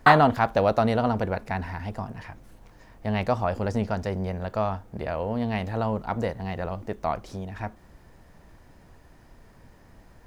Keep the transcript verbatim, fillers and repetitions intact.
แน่นอนครับแต่ว่าตอนนี้เรากำลังปฏิบัติการหาให้ก่อนนะครับยังไงก็ขอให้คุณรัชนีกรใจเย็นแล้วก็เดี๋ยวยังไงถ้าเราอัปเดตยังไงเดี๋ยวเราติดต่ออีกทีนะครับ